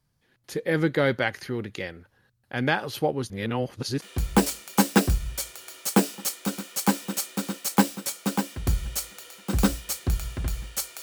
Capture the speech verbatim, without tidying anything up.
to ever go back through it again. And that's what was in all this.